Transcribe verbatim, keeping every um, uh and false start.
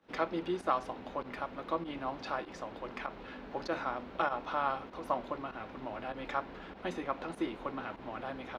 ครับมีพี่สาวสองคนครับแล้วก็มีน้องชายอีกสองคนครับผมจะหาอ่าพาทั้งสองคนมาหาคุณหมอได้ไหมครับไม่สิครับทั้งสี่คนมาหาคุณหมอได้ไหมครับ